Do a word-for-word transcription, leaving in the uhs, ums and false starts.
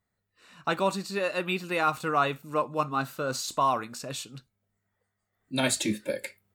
I got it immediately after I won my first sparring session. Nice toothpick.